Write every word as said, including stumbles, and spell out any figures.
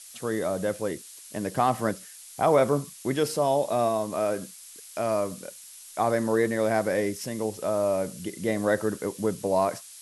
three uh, definitely in the conference. However, we just saw um, uh, uh, Ave Maria nearly have a single uh, g- game record with blocks.